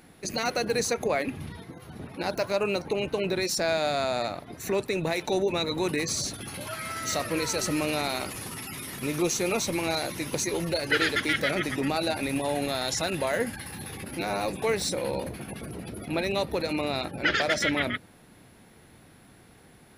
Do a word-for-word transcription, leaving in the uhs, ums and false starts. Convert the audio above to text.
is nata diri sa kuan. Nata karon nagtungtong diri sa floating bahay kubo mga kagodes. Sa puno siya sa mga negosyo no, sa mga tigpasiugda diri dapita no, tigdumala ni maong uh, sandbar na of course so malingaw po ang mga ano, para sa mga